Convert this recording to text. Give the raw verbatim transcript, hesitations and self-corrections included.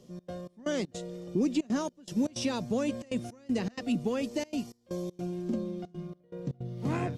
Friends, would you help us wish our birthday friend a happy birthday? Happy